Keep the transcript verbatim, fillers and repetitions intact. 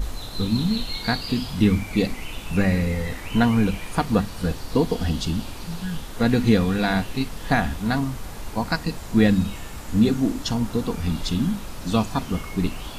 ứng các cái điều kiện về năng lực pháp luật về tố tụng hành chính, và được hiểu là cái khả năng có các cái quyền nghĩa vụ trong tố tụng hành chính do pháp luật quy định.